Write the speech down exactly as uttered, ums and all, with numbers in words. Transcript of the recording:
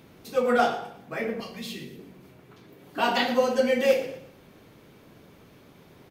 కూడా బయట పబ్లిష్ కాకని పోతుందంటే